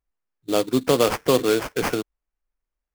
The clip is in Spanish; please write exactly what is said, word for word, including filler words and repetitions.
La Gruta das Torres es el